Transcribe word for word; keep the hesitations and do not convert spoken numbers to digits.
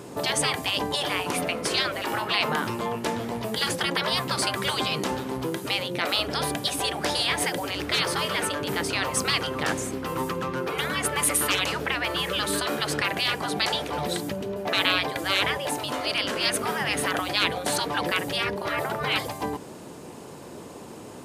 subyacente y la extensión del problema. Los tratamientos incluyen medicamentos y cirugía según el caso y las indicaciones médicas. No es necesario prevenir los soplos cardíacos benignos. Para ayudar a disminuir el riesgo de desarrollar un soplo cardíaco anormal,